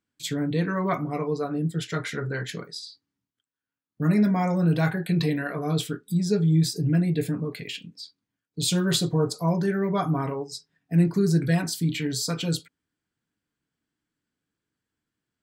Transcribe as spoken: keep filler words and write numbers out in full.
to run DataRobot models on the infrastructure of their choice. Running the model in a Docker container allows for ease of use in many different locations. The server supports all DataRobot models and includes advanced features such as